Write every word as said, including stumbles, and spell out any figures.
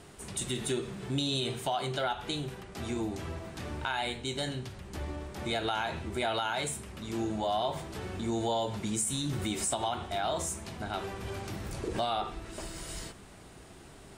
me for interrupting you. I didn't realize realize you were you were busy with someone else นะครับก็